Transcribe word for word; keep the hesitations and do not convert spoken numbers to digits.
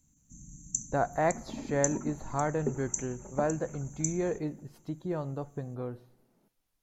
The egg's shell is hard and brittle, while the interior is sticky on the fingers.